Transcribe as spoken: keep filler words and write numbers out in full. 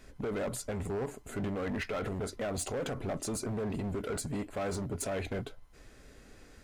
Bewerbsentwurf für die Neugestaltung des Ernst-Reuter-Platzes in Berlin wird als wegweisend bezeichnet.